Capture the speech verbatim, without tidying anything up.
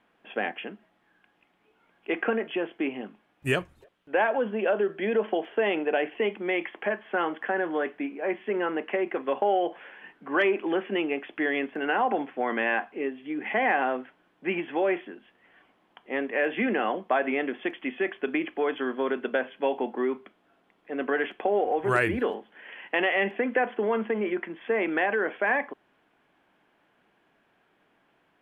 faction. It couldn't just be him. Yep. That was the other beautiful thing that I think makes Pet Sounds kind of like the icing on the cake of the whole great listening experience in an album format, is you have these voices. And as you know, by the end of sixty-six, the Beach Boys were voted the best vocal group in the British poll over right. the Beatles. And I think that's the one thing that you can say matter-of-factly.